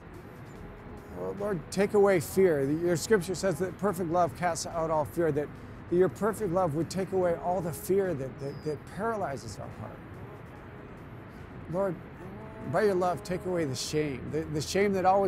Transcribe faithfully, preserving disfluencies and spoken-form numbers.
Oh, Lord, take away fear. Your scripture says that perfect love casts out all fear, that, that your perfect love would take away all the fear that, that, that paralyzes our heart. Lord, by your love, take away the shame, the, the shame that always